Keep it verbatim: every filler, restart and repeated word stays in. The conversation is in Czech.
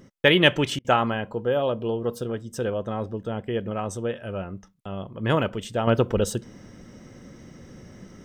který nepočítáme, jakoby, ale bylo v roce dva tisíce devatenáct, byl to nějaký jednorázový event. My ho nepočítáme, je to po deseti.